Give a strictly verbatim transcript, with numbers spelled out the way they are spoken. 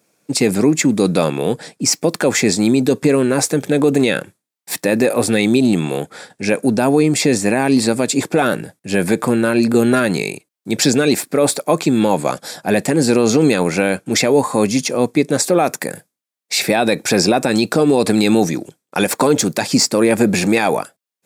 Wrócił do domu i spotkał się z nimi dopiero następnego dnia. Wtedy oznajmili mu, że udało im się zrealizować ich plan, że wykonali go na niej. Nie przyznali wprost, o kim mowa, ale ten zrozumiał, że musiało chodzić o piętnastolatkę. Świadek przez lata nikomu o tym nie mówił, ale w końcu ta historia wybrzmiała.